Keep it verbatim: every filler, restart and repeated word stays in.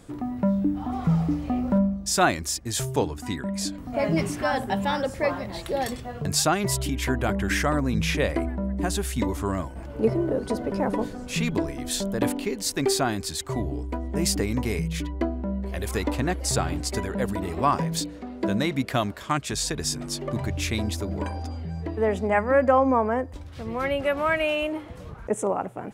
Science is full of theories. Pregnant scud. I found a pregnant scud. And science teacher Doctor Charlene Shea has a few of her own. You can move, just be careful. She believes that if kids think science is cool, they stay engaged. And if they connect science to their everyday lives, then they become conscious citizens who could change the world. There's never a dull moment. Good morning, good morning. It's a lot of fun.